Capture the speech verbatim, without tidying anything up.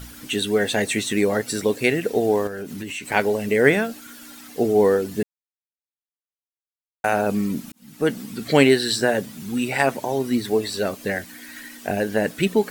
which is where Side Street Studio Arts is located, or the Chicagoland area, or the um, but the point is, is that we have all of these voices out there uh, that people